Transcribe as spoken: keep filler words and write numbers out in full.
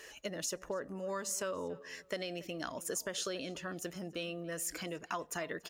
in their support more so than anything else, especially in terms of him being this kind of outsider